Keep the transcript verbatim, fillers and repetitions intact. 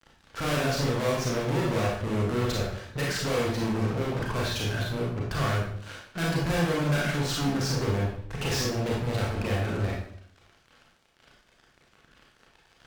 Try that sort of answer in real life with your daughter. Next slide you with an awkward question at an awkward time, and depend on the natural sweetness of women, the kissing and making it up again, don't they?